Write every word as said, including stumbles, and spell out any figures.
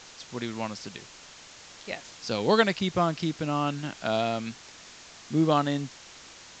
That's what he would want us to do. Yes. So we're going to keep on keeping on. Um, move on in